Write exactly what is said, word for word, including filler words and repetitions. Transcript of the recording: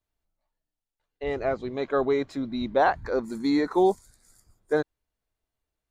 And as we make our way to the back of the vehicle,